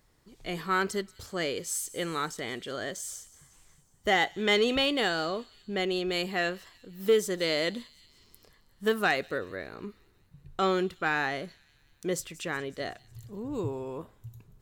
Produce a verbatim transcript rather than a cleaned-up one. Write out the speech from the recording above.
a haunted place in Los Angeles that many may know, many may have visited, the Viper Room, owned by Mister Johnny Depp. Ooh.